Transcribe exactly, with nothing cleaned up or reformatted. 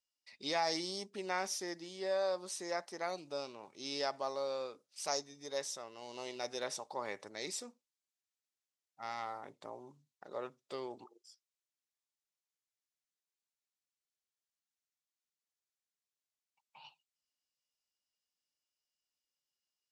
E aí, pinar seria você atirar andando e a bala sair de direção, não, não ir na direção correta, não é isso? Ah, então agora eu tô.